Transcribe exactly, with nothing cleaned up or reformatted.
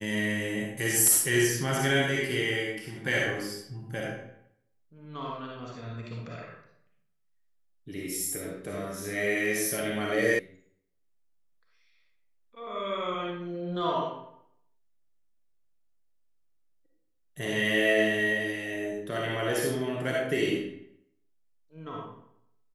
Eh, es, es más grande que, que un perro, es un perro. No, no es más grande que un perro. Listo, entonces su animal es... Ah, no, Eh, tu animal es un reptil. no,